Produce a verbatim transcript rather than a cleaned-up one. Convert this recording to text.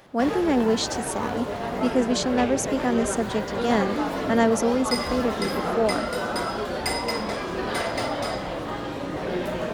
One thing I wish to say, because we shall never speak on this subject again, and I was always afraid of you before.